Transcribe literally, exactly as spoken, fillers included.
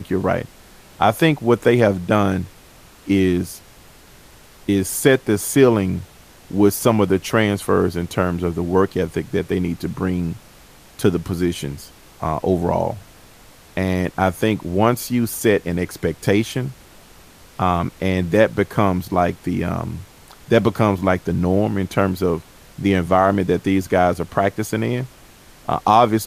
You're right. I think what they have done is is set the ceiling with some of the transfers in terms of the work ethic that they need to bring to the positions uh, overall. And I think once you set an expectation, um, and that becomes like the um, that becomes like the norm in terms of the environment that these guys are practicing in. Uh, obviously,